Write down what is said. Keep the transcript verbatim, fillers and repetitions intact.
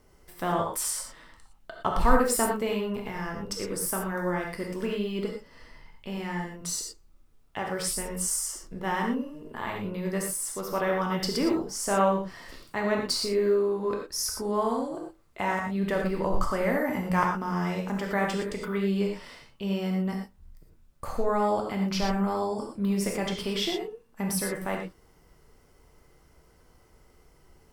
felt a part of something, and it was somewhere where I could lead. And ever since then, I knew this was what I wanted to do. So I went to school at U W Eau Claire and got my undergraduate degree in choral and general music education. I'm certified